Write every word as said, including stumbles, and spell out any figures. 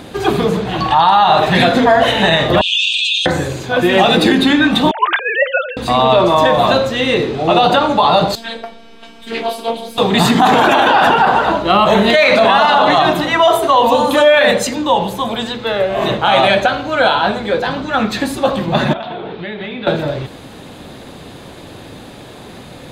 아, 제가 찰스네. 아, 근데 쟤, 쟤는 처음 친구잖아. 쟤 부셨지. 아, 나 짱구 많아. 우리 집. 야, 오케이. 야, 우리 집에 트리버스가 없었어. 지금도 없어, 우리 집에. 아니, 아, 내가 짱구를 아는 게 짱구랑 철수밖에 몰라. 맹이도 알잖아.